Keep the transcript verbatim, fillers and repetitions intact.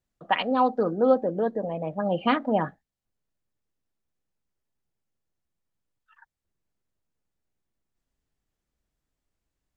Cãi nhau tưởng lưa tưởng lưa từ ngày này sang ngày khác thôi à?